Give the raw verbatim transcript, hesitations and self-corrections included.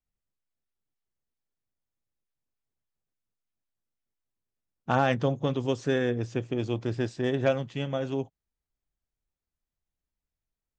Ah, então quando você, você fez o T C C já não tinha mais o.